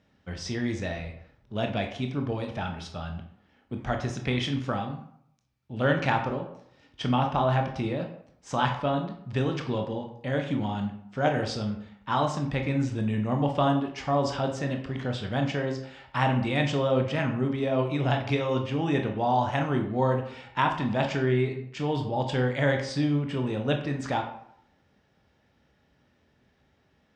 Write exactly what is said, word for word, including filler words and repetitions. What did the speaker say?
or Series A, led by Keith Raboy Founders Fund, with participation from Learn Capital, Chamath Palihapitiya, Slack Fund, Village Global, Eric Yuan, Fred Ursum, Allison Pickens, The New Normal Fund, Charles Hudson at Precursor Ventures, Adam D'Angelo, Jen Rubio, Elad Gill, Julia DeWall, Henry Ward, Afton Vetchery, Jules Walter, Eric Sue, Julia Lipton, Scott